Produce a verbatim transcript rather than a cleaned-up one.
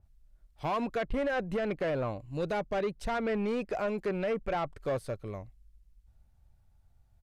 हम कठिन अध्ययन कयलहुँ मुदा परीक्षामे नीक अंक नहि प्राप्त कऽ सकलहुँ।